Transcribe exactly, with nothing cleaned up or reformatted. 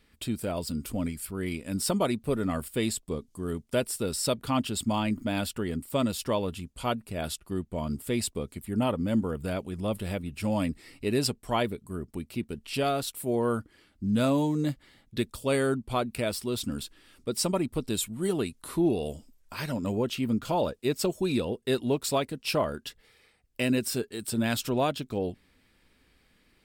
two thousand twenty-three, and somebody put in our Facebook group, that's the Subconscious Mind Mastery and Fun Astrology podcast group on Facebook. If you're not a member of that, we'd love to have you join. It is a private group. We keep it just for known, declared podcast listeners. But somebody put this really cool, I don't know what you even call it. It's a wheel. It looks like a chart, and it's a, it's an astrological